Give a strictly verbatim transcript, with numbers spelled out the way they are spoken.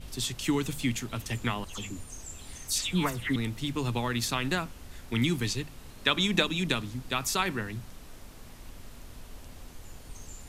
to secure the future of technology. two million people have already signed up when you visit w w w dot cybrary